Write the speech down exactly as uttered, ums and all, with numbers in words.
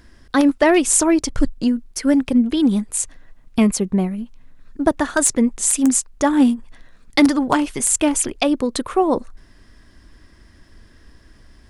"I am very sorry to put you to inconvenience," answered Mary, "but the husband seems dying, and the wife is scarcely able to crawl."